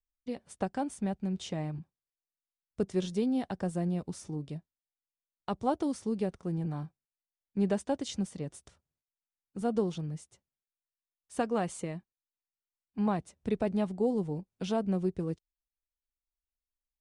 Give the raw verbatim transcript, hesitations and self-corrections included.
Стакан с мятным чаем. Подтверждение оказания услуги. Оплата услуги отклонена. Недостаточно средств. Задолженность. Согласие. Мать, приподняв голову, жадно выпила